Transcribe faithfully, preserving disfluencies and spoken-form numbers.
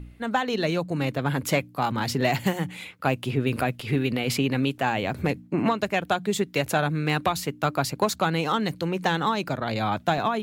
Välillä joku meitä vähän tsekkaamaan silleen, kaikki hyvin, kaikki hyvin, ei siinä mitään. Ja me monta kertaa kysyttiin, että saadaan meidän passit takaisin ja koskaan ei annettu mitään aikarajaa tai